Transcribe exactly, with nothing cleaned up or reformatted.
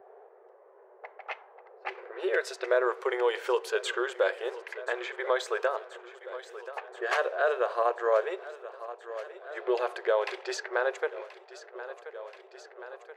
From here, it's just a matter of putting all your Phillips head screws back in, and you should be mostly done. If you had added a hard drive in, you will have to go into disk management.